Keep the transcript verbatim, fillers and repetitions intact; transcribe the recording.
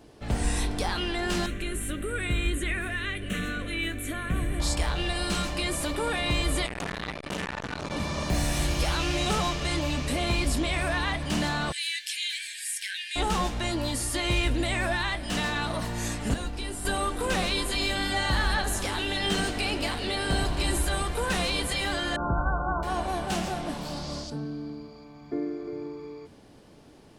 Got me looking so crazy right now with your touch. Got me looking so crazy right now. Got me hoping you page me right now with your kiss. Got me hoping you save me right now. Looking so crazy, your love's got me looking, got me looking so crazy, your love.